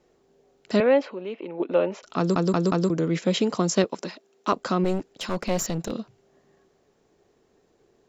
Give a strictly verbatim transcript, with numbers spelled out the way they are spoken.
Parents who live in Woodlands are looking look, look, look to the refreshing concept of the upcoming childcare centre.